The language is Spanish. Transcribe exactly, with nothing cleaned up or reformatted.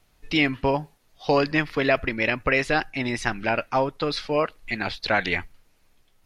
tiempo, Holden fue la primera empresa en ensamblar autos Ford en Australia.